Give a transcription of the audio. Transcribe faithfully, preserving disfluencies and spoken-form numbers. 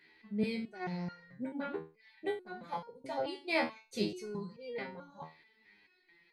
nêm và nước mắm. Nước mắm họ cũng cho ít nha, chỉ trừ khi nào mà họ